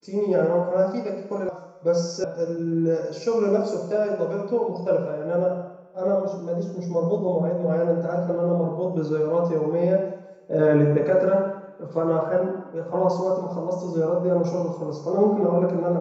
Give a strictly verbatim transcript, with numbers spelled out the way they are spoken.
يعني انا هفيدك كل بس الشغل نفسه بتاعي طبيعته مختلفه. يعني انا انا مش ماليش مش مربوط بمواعيد معينه. انت عارف ان انا مربوط بزيارات يوميه آه، للدكاتره. فانا حين خلاص وقت ما خلصت الزيارات دي انا شغل خلص. فانا ممكن اقول لك ان انا